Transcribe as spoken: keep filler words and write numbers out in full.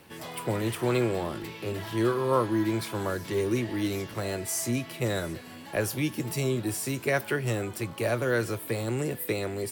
twenty twenty-one, and here are our readings from our daily reading plan, Seek Him, as we continue to seek after Him together as a family of families